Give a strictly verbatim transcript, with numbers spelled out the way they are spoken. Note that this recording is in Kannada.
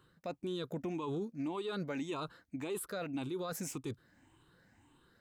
ಪತ್ನಿಯ ಕುಟುಂಬವು ನೋಯಾನ್ ಬಳಿಯ ಗೈಸ್ಕಾರ್ಡ್ನಲ್ಲಿ ವಾಸಿಸುತ್ತಿತ್ತು.